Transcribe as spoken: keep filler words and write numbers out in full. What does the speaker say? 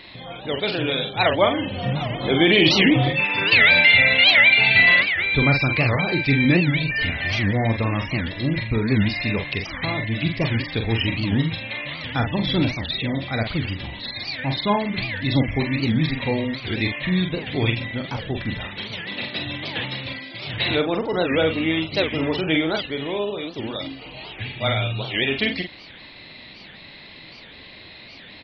Entonces, Aragón, venu ici, lui. Thomas Sankara était le même musicien, jouant dans l'ancien groupe le Missile Orchestra du guitariste Roger Guillaume avant son ascension à la présidence. Ensemble, ils ont produit des musicals et des tubes au rythme afro-cubain. Le morceau qu'on a joué, c'est le morceau de Jonas Pedro et tout là. Voilà, bon, il y avait des trucs.